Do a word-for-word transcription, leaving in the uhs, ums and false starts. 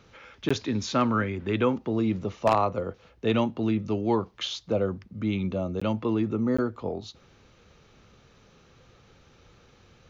Just in summary, they don't believe the Father. They don't believe the works that are being done. They don't believe the miracles.